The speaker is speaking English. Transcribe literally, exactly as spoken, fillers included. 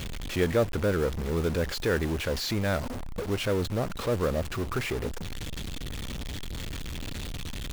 She had got the better of me with a dexterity which I see now, but which I was not clever enough to appreciate it.